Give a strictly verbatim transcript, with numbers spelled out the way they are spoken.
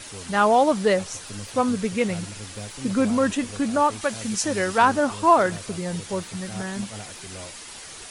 Now all of this, from the beginning, the good merchant could not but consider rather hard for the unfortunate man.